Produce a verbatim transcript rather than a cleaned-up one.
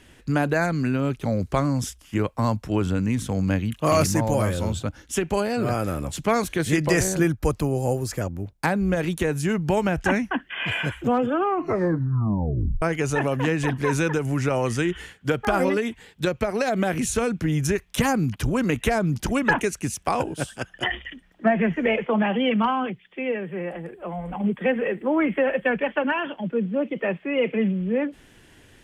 Madame, là, qu'on pense qui a empoisonné son mari. Ah, c'est pas elle. Son... C'est pas elle? Ah, non, non. Tu penses que c'est J'ai pas décelé elle? Le poteau rose, Carbeau. Anne-Marie Cadieux, bon matin. Bonjour. J'espère que ça va bien. J'ai le plaisir de vous jaser, de parler, de parler à Marisol puis lui dire « Calme-toi, mais calme-toi, mais qu'est-ce qui se passe? » Ben, je sais, ben, son mari est mort. Écoutez, euh, on, on est très... Oui, c'est, c'est un personnage, on peut dire, qui est assez imprévisible.